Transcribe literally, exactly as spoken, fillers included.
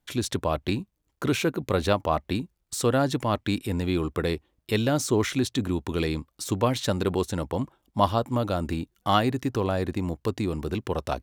Marxist party, Krishak പ്രജ party, Swaraj party എന്നിവയുൾപ്പെടെ എല്ലാ socialist ഗ്രൂപ്പുകളെയും Subhash ചന്ദ്രബോസിനൊപ്പം Mahatma Gandhi ആയിരത്തി തൊള്ളായിരത്തി മുപ്പത്തിയൊമ്പതിൽ പുറത്താക്കി.